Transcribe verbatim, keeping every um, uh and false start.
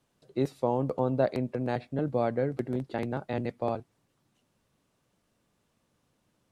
is found on the international border between China and Nepal.